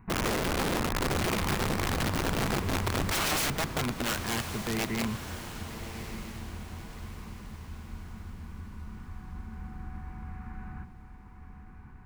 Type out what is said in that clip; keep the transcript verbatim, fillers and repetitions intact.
Buttons are activating.